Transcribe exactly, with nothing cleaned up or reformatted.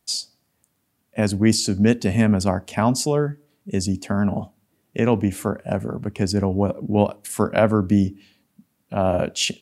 as we submit to him as our counselor is eternal. It'll be forever, because it'll will forever be uh, ch